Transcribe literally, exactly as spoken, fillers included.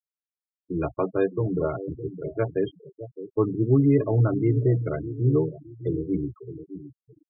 La falta de sombra entre los paisajes contribuye a un ambiente tranquilo e idílico.